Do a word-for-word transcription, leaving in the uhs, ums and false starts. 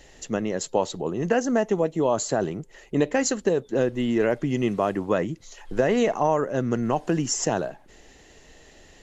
as money as possible. And it doesn't matter what you are selling. In the case of the uh, the rugby union, by the way, they are a monopoly seller.